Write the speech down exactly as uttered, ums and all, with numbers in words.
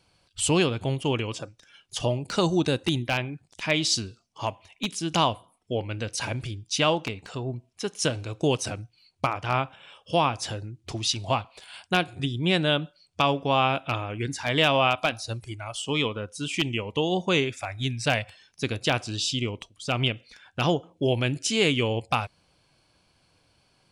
所有的工作流程，从客户的订单开始，好，一直到我们的产品交给客户，这整个过程把它画成图形化。那里面呢，包括、呃、原材料啊、半成品啊，所有的资讯流都会反映在这个价值溪流图上面。然后我们借由把